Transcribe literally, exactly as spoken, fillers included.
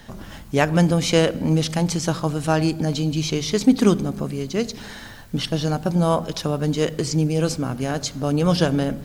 Jak będą się mieszkańcy zachowywali na dzień dzisiejszy, jest mi trudno powiedzieć. Myślę, że na pewno trzeba będzie z nimi rozmawiać, bo nie możemy